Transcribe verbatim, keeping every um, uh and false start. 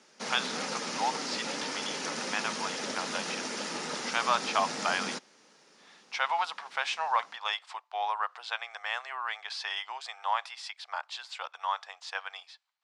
President of the Northern Sydney Committee of the Men of League Foundation, Trevor Chuff Bailey. Trevor was a professional rugby league footballer representing the Manly Warringah Sea Eagles in ninety-six matches throughout the nineteen seventies.